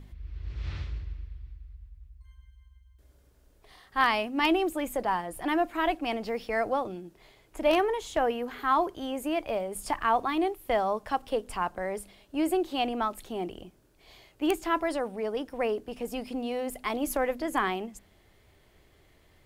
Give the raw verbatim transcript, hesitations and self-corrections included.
Hi, my name's Lisa Dawes, and I'm a product manager here at Wilton. Today I'm going to show you how easy it is to outline and fill cupcake toppers using Candy Melts candy. These toppers are really great because you can use any sort of design.